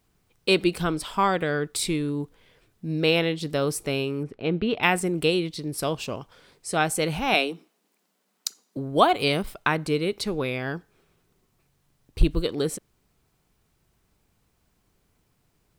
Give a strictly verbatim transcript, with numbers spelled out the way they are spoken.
it becomes harder to manage those things and be as engaged in social. So I said, hey, what if I did it to where people could listen?